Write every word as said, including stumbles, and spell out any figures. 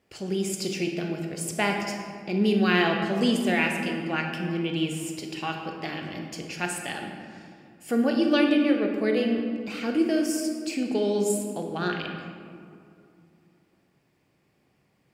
police to treat them with respect, and meanwhile, police are asking Black communities to talk with them and to trust them. From what you learned in your reporting, how do those two goals align?